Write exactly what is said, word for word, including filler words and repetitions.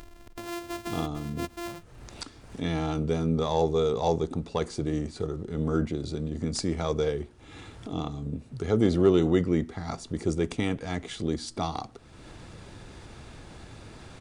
Um, and then the, all the all the complexity sort of emerges, and you can see how they um, they have these really wiggly paths because they can't actually stop.